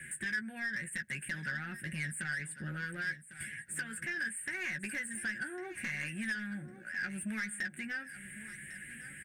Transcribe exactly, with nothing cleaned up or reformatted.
Scuddermore, except they killed her off. Again, sorry, spoiler alert. So it's kind of sad because it's like, oh, okay, you know, I was more accepting of